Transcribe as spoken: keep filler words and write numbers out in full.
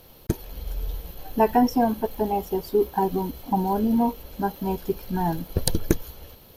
La canción pertenece a su álbum homónimo Magnetic Man.